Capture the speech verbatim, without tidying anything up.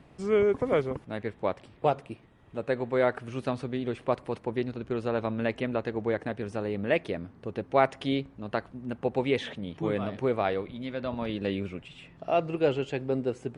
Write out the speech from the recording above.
z talerza. Najpierw płatki. Płatki. Dlatego, bo jak wrzucam sobie ilość płatków odpowiednio, to dopiero zalewam mlekiem, dlatego, bo jak najpierw zaleję mlekiem, to te płatki, no tak po powierzchni pływają, pływają i nie wiadomo ile ich wrzucić. A druga rzecz, jak będę wsypywał